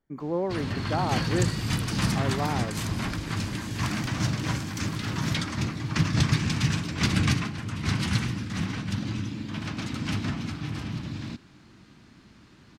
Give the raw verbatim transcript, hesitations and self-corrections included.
Glory to God with our lives.